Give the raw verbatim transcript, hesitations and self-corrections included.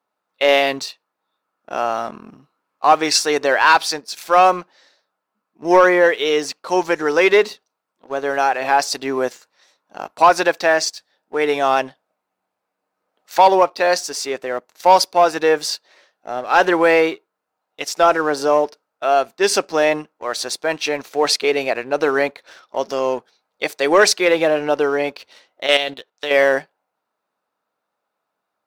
and um, obviously their absence from Warrior is COVID related, whether or not it has to do with a positive test, waiting on follow-up tests to see if they are false positives. Um, either way, it's not a result of discipline or suspension for skating at another rink, although if they were skating at another rink and their